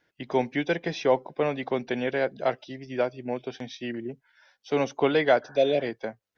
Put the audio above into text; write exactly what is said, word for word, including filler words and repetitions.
I computer che si occupano di contenere archivi di dati molto sensibili sono scollegati dalla rete.